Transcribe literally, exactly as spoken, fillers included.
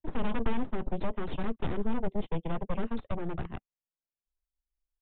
طبق بیان سبزیجات تشریف که امضا را به دوش بگیرد و به راهش ادامه دهد.